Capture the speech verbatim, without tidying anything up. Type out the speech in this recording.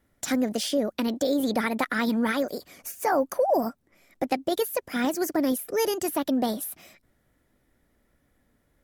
tongue of the shoe, and a daisy dotted the I in Riley. So cool! But the biggest surprise was when I slid into second base.